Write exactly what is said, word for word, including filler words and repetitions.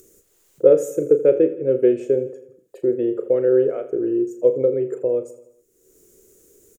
Thus, sympathetic innervation to the coronary arteries ultimately cause